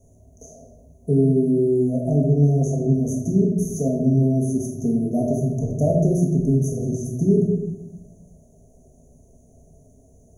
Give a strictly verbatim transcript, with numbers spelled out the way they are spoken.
Eh, algunos, algunos tips, algunos este, datos importantes y que tienes que resistir.